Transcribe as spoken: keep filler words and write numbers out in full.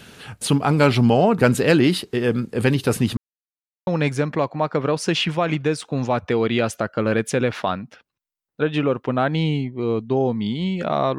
Zum Engagement, ganz ehrlich, wenn ich das nicht. Un exemplu acum că vreau să și validez cumva teoria asta călăreț elefant. Dragilor, până anii două mii a